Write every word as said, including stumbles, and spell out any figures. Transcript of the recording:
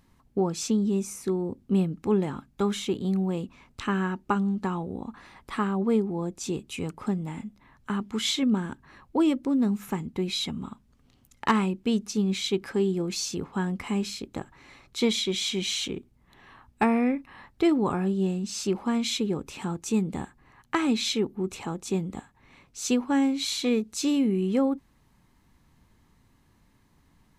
我信耶稣，免不了都是因为他帮到我，他为我解决困难啊，不是吗？我也不能反对什么。爱毕竟是可以由喜欢开始的，这是事实。而对我而言，喜欢是有条件的，爱是无条件的。喜欢是基于优